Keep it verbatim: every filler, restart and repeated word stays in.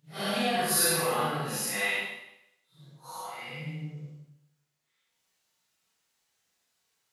何やらそういうのがあるんですね。